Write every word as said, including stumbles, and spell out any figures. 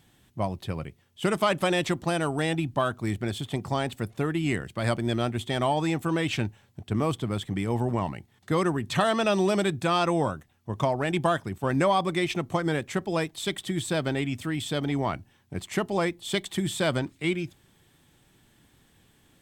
volatility. Certified financial planner Randy Barkley has been assisting clients for thirty years by helping them understand all the information that to most of us can be overwhelming. Go to retirement unlimited dot org or call Randy Barkley for a no-obligation appointment at eight eight eight, six two seven, eight three seven one. That's eight eight eight, six two seven, eight three seven one.